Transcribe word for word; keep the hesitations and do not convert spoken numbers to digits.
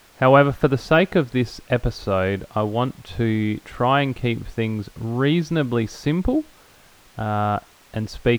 However, for the sake of this episode, I want to try and keep things reasonably simple uh, and speak